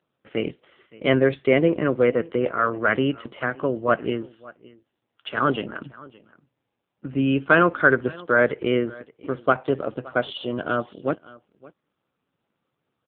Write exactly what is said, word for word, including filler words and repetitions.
face, and they're standing in a way that they are ready to tackle what is challenging them. The final card of the spread is reflective of the question of what